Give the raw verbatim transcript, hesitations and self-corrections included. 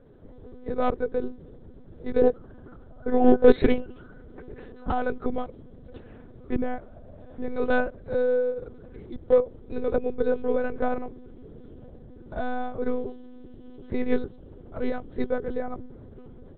യഥാർത്ഥത്തിൽ ഇത് ശ്രീ ആനന്ദ്കുമാർ, പിന്നെ ഞങ്ങളുടെ ഇപ്പോൾ നിങ്ങളുടെ മുമ്പിൽ നമ്മൾ വരാൻ കാരണം ഒരു സീരിയൽ അറിയാം, സീതാ കല്യാണം.